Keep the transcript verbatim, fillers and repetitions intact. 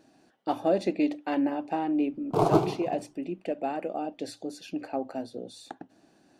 Auch heute gilt Anapa neben Sotschi als beliebter Badeort des russischen Kaukasus.